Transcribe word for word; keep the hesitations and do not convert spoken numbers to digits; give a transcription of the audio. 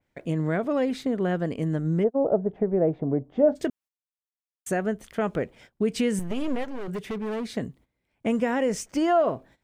In Revelation eleven, in the middle of the tribulation, we're just about the seventh trumpet, which is the middle of the tribulation. And God is still